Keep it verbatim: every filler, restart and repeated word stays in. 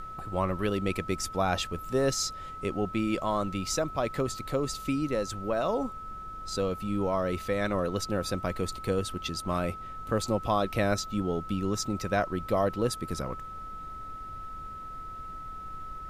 I want to really make a big splash with this. It will be on the Senpai Coast to Coast feed as well. So if you are a fan or a listener of Senpai Coast to Coast, which is my personal podcast, you will be listening to that regardless, because I would